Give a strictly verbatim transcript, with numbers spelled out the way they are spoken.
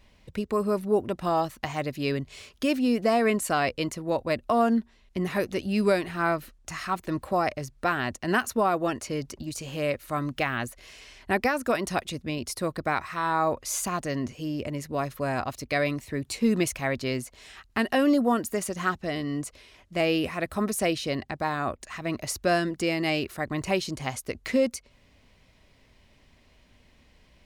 the people who have walked the path ahead of you, and give you their insight into what went on in the hope that you won't have to have them quite as bad. And that's why I wanted you to hear from Gaz. Now, Gaz got in touch with me to talk about how saddened he and his wife were after going through two miscarriages. And only once this had happened, they had a conversation about having a sperm D N A fragmentation test that could